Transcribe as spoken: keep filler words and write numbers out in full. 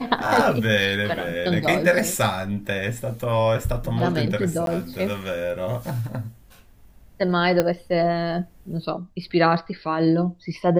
Ah, bene, Però sono bene, che dolci, interessante, è stato, è stato molto veramente interessante, dolci. davvero. Se mai dovesse, non so, ispirarti, fallo. Si sta